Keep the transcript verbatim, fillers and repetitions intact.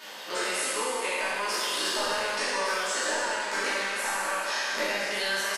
no Facebook, que algumas pessoas podem ter boa velocidade, porque a menção para pegar as crianças